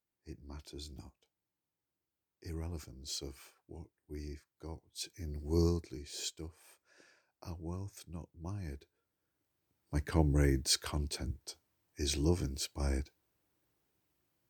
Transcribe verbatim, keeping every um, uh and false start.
it matters not. Irrelevance of what we've got in worldly stuff, our wealth not mired. My comrade's content is love inspired.